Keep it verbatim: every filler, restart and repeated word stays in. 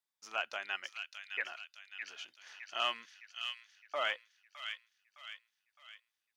that dynamic, that dynamic in that, that dynamic position. Um, um, all right, all right, all right, all right.